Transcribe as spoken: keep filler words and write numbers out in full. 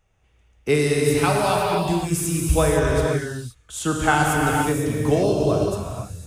is how often do we see players surpassing the fifty goal plateau?